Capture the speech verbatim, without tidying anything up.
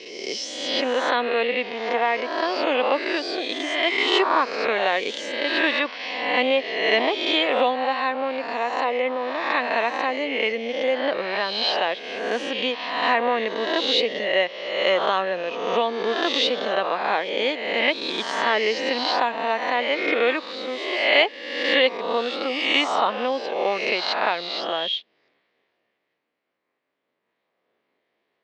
Şimdi sen böyle bir bilgi verdikten sonra bakıyorsun ikisi de küçük aktörler, ikisi de çocuk. Hani demek ki Ron ve Hermione karakterlerini oynarken karakterlerin derinliklerini öğrenmişler. Nasıl bir Hermione burada bu şekilde e, davranır, Ron burada bu şekilde bakar diye demek ki içselleştirmişler karakterlerini ki böyle kusursuz ve sürekli konuştuğumuz bir sahne ortaya çıkarmışlar.